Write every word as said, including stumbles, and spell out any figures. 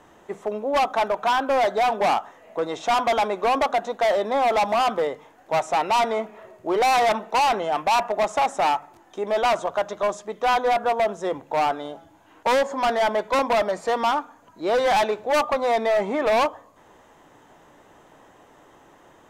Ifungua kando kando ya jangwa kwenye shamba la migomba katika eneo la Mwambe kwa Sanani, wilaya ya Mkoani, ambapo kwa sasa kimelazwa katika hospitali ya Abdallah Mzee Mkoani. Othman Amekombo amesema yeye alikuwa kwenye eneo hilo